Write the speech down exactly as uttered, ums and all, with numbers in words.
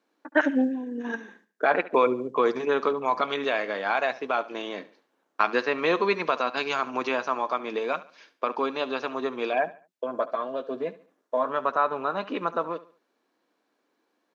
अरे कोई कोई नहीं, तेरे को भी मौका मिल जाएगा यार, ऐसी बात नहीं है। अब जैसे मेरे को भी नहीं पता था कि हम मुझे ऐसा मौका मिलेगा, पर कोई नहीं, अब जैसे मुझे मिला है तो मैं बताऊंगा तुझे। और मैं बता दूंगा ना कि मतलब